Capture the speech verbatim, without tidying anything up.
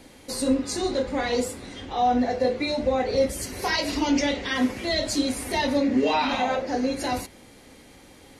Zoom to the price on the billboard. It's five hundred thirty-seven wow. naira per liter.